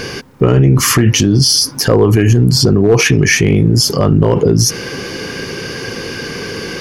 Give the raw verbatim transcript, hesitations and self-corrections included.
Burning fridges, televisions and washing machines are not as